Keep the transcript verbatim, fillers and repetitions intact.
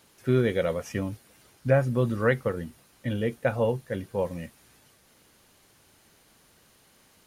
Estudio de grabación: Dashboard Recording en Lake Tahoe, California.